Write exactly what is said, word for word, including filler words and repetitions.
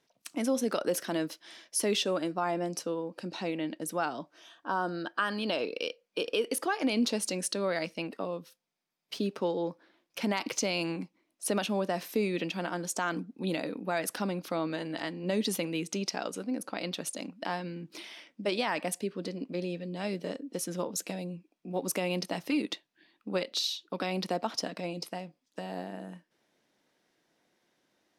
it's also got this kind of social, environmental component as well. Um, and, you know, it, it, it's quite an interesting story, I think, of people connecting so much more with their food and trying to understand, you know, where it's coming from and, and noticing these details. I think it's quite interesting. Um, but yeah, I guess people didn't really even know that this is what was going, what was going into their food, which, or going into their butter, going into their, their,